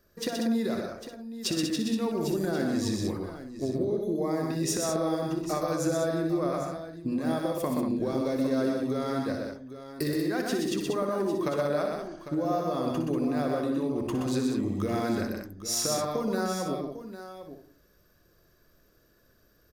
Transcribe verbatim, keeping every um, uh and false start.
Kyanira kye kirina obuvunaanyizibwa obw'okuwandiisa abantu abazaalibwa n'abafa mu ggwanga lya Uganda era kye kikola n'olukalala lw'abantu bonna abalina obutuuze mu Uganda ssaako n'abo